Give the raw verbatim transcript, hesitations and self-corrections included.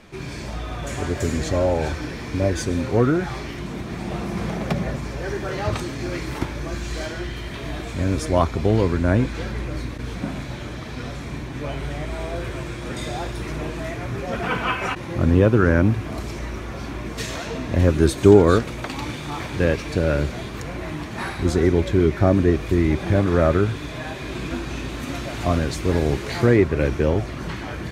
Everything's all nice in order. And it's lockable overnight. On the other end, I have this door that uh, is able to accommodate the Panda router on its little tray that I built.